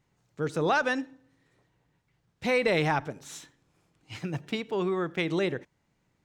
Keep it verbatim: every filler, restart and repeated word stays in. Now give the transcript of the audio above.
Verse eleven, payday happens. And the people who were paid later.